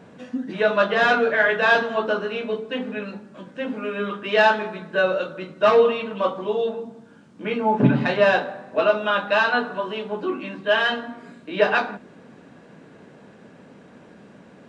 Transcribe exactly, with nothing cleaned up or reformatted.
هي مجال إعداد وتدريب الطفل الطفل للقيام بالدور المطلوب منه في الحياة، ولما كانت وظيفة الإنسان هي أكبر